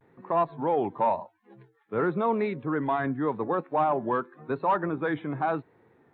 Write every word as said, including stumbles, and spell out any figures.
across roll call. There is no need to remind you of the worthwhile work this organization has